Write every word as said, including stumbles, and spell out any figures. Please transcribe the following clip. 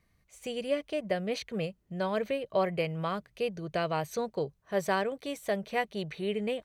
Syria के दमिश्क में नॉर्वे और डेनमार्क के दूतावासों को हजारों की संख्या की भीड़ ने